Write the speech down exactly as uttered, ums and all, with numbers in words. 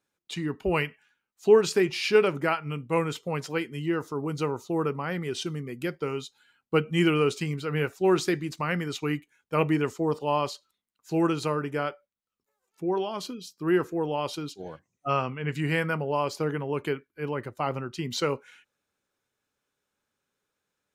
to your point, Florida State should have gotten bonus points late in the year for wins over Florida and Miami, assuming they get those. But neither of those teams, I mean, if Florida State beats Miami this week, that'll be their fourth loss. Florida's already got four losses, three or four losses. Four. Um, and if you hand them a loss, they're going to look at it like a five hundred team. So